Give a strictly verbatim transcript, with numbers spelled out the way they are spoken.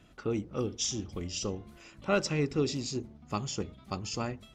可以二次回收。它的材质特性是防水、防摔、